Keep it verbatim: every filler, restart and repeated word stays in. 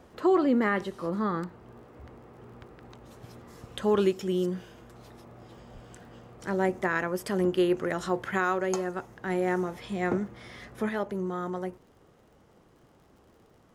Totally magical, huh? Totally clean. I like that. I was telling Gabriel how proud I am, I am of him for helping Mama. Like,